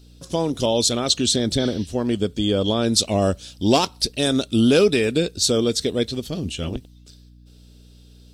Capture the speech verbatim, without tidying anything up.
Phone calls, and Oscar Santana informed me that the uh, lines are locked and loaded. So let's get right to the phone, shall we?